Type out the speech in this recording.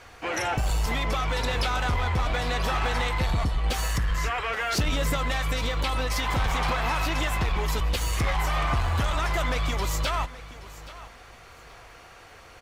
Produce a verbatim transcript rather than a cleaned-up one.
Me bopping and bow down when popping and dropping it. She is so nasty in public, she classy, but how she gets able to? Girl, I can make you a star.